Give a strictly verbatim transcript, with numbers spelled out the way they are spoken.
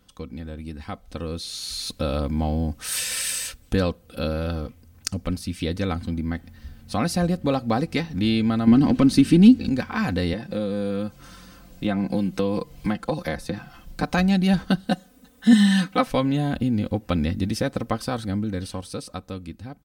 code-nya dari GitHub, terus uh, mau build uh, OpenCV aja langsung di Mac. Soalnya saya lihat bolak-balik ya, di mana-mana OpenCV ini nggak ada ya uh, yang untuk macOS ya. Katanya dia platformnya ini open ya. Jadi saya terpaksa harus ngambil dari sources atau GitHub.